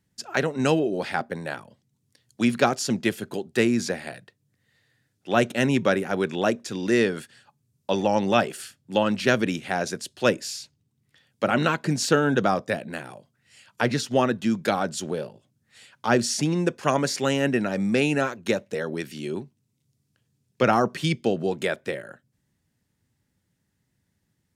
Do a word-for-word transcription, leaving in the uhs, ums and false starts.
I don't know what will happen now. We've got some difficult days ahead. Like anybody, I would like to live a long life. Longevity has its place. But I'm not concerned about that now. I just want to do God's will. I've seen the promised land, and I may not get there with you, but our people will get there.